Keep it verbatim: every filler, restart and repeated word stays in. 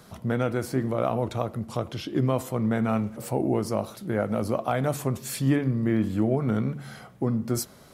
Männer deswegen, weil Amoklagen praktisch immer von Männern verursacht werden. Also einer von vielen Millionen. Und das